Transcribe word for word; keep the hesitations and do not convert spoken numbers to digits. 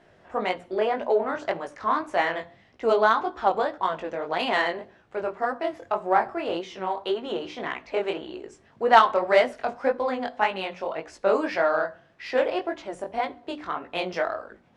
permits landowners in Wisconsin to allow the public onto their land for the purpose of recreational aviation activities, without the risk of crippling financial exposure should a participant become injured.